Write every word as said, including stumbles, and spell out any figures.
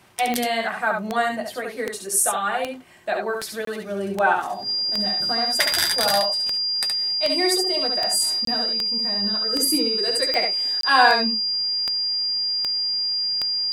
And then I have one that's right here to the side that works really, really well. And that clamps up the quilt. And here's the thing with this. Now that you can kind of not really see me, but that's okay. Um,